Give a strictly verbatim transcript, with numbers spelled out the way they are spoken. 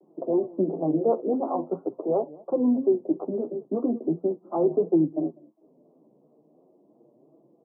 großen Gelände ohne Autoverkehr können sich die Kinder und Jugendlichen frei bewegen.